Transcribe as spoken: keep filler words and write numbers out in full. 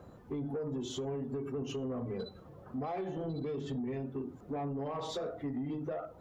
em condições de funcionamento. Mais um investimento na nossa querida